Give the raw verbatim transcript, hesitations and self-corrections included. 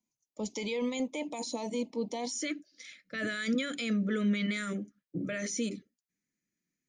Posteriormente pasó a disputarse cada año en Blumenau, Brasil.